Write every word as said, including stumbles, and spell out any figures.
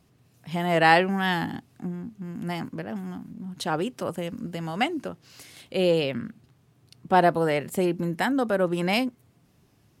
generar una, una, ¿verdad? unos chavitos de, de momento eh, para poder seguir pintando, pero vine